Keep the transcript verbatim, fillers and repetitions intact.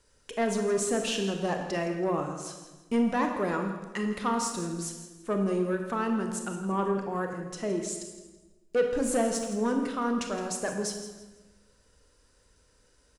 as a reception of that day was, in background and costumes from the refinements of modern art and taste. It possessed one contrast that was